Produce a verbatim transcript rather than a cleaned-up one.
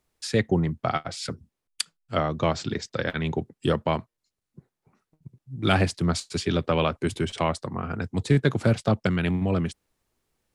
sekunnin päässä ää, Gaslista ja niin kuin jopa lähestymässä sillä tavalla, että pystyisi haastamaan hänet. Mutta sitten kun Verstappen meni molemmista